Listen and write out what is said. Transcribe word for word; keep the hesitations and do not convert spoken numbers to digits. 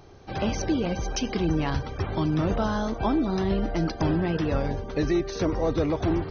S B S Tigrinya on mobile, online and on radio.